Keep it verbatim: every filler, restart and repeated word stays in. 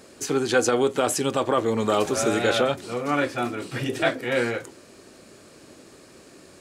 Sfera ci ha avuto assinuta proprio uno d'altro, se si capisce? Don Alessandro, qui